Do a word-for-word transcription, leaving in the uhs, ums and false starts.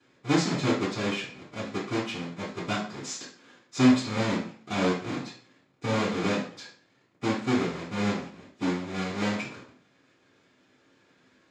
This interpretation of the preaching of the Baptist seems to me, I repeat, far direct, if figurative more than theological.